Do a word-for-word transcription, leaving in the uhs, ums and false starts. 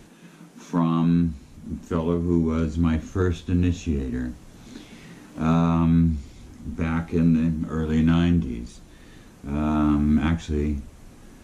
from a fellow who was my first initiator um, back in the early nineties. Um, actually,